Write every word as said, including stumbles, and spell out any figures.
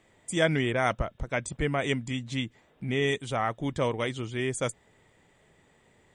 siyano here apa pakati pema-M D G nezvaakutaurwa izvo zvesa?